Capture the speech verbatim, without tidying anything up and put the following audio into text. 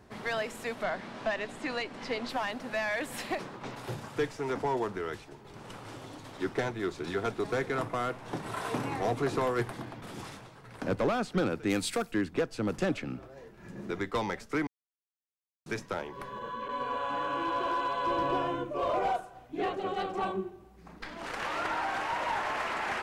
Really super, but it's too late to change mine to theirs. Sticks in the forward direction. You can't use it. You had to take it apart. Awfully sorry. At the last minute, the instructors get some attention. They become extremely this time.